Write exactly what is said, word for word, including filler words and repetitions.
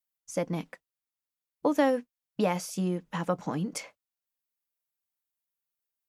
said Nick. Although, yes, you have a point.